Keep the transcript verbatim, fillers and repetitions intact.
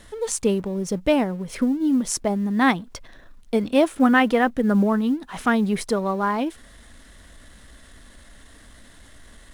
In the stable is a bear with whom you must spend the night. And if, when I get up in the morning, I find you still alive,